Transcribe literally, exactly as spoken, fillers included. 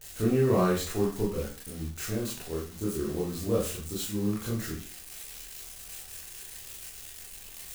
Turn your eyes toward Quebec and transport thither what is left of this ruined country.